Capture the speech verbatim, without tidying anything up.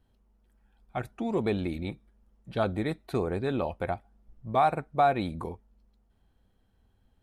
Arturo Bellini, già direttore dell'Opera Barbarigo.